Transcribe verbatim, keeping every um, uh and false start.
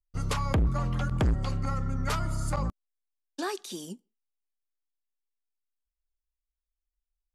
Likey.